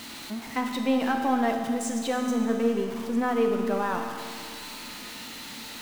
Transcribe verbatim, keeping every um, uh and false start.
After being up all night with Missus Jones and her baby, was not able to go out.